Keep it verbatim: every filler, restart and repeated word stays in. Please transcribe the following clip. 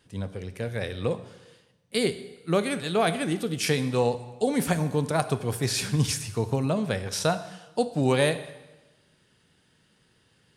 per il carrello, e lo, aggred- lo ha aggredito dicendo: o mi fai un contratto professionistico con l'Anversa oppure